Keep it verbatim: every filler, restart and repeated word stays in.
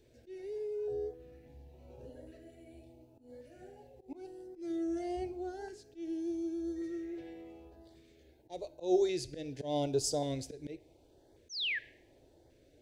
I've always been drawn to songs that make